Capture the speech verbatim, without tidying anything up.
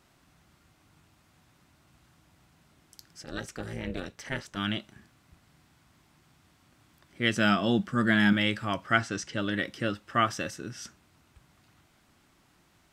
So let's go ahead and do a test on it. Here's an old program I made called Process Killer that kills processes.